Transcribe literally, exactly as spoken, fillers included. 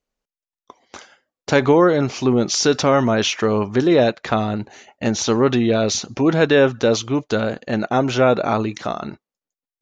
Tagore influenced sitar maestro Vilayat Khan and Sarodiyas Buddhadev Dasgupta and Amjad Ali Khan.